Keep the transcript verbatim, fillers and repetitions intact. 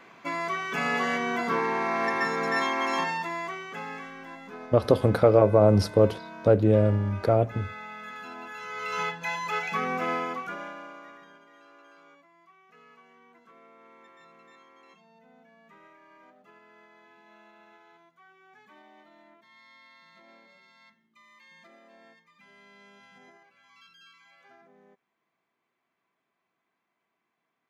Mach doch einen Karawanenspot bei dir im Garten.